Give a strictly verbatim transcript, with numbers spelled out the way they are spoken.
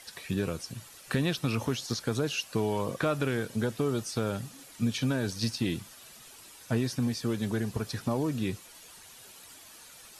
Федерации. Конечно же, хочется сказать, что кадры готовятся, начиная с детей. А если мы сегодня говорим про технологии,